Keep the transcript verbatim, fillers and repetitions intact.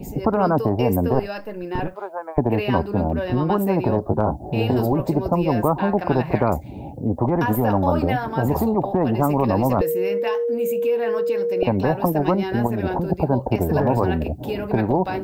de pronto esto iba a terminar creándole un problema más serio en los próximos días a Kamala Harris. Hasta hoy nada más se supo, parece que la vicepresidenta ni siquiera anoche lo tenía claro, hasta mañana se levantó y dijo, esta es la persona que quiero que me acompañe.